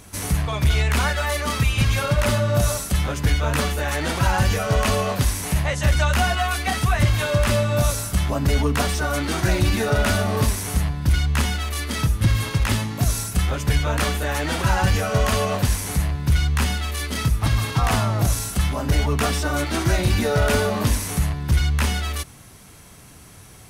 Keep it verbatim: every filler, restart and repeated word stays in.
Con mi hermano en un vídeo, los Pífanos en el radio. Eso es todo lo que sueño when they will pass on the radio. Los Pífanos en el radio. When they will pass on the radio.